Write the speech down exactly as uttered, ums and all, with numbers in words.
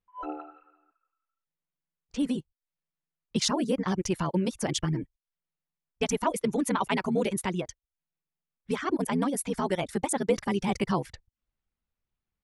T V. Ich schaue jeden Abend T V, um mich zu entspannen. Der T V ist im Wohnzimmer auf einer Kommode installiert. Wir haben uns ein neues T V-Gerät für bessere Bildqualität gekauft.